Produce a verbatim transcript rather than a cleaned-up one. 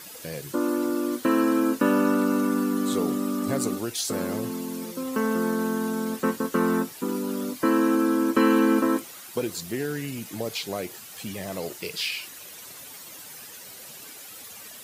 added. So it has a rich sound, but it's very much like piano-ish.